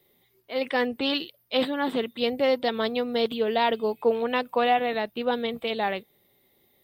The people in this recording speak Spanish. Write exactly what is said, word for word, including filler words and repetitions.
El cantil es una serpiente de tamaño medio-largo con una cola relativamente larga.